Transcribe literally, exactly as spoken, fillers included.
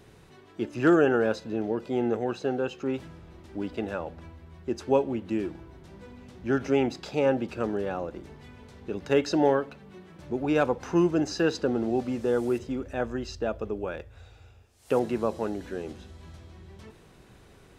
If you're interested in working in the horse industry, we can help. It's what we do. Your dreams can become reality. It'll take some work, but we have a proven system and we'll be there with you every step of the way. Don't give up on your dreams.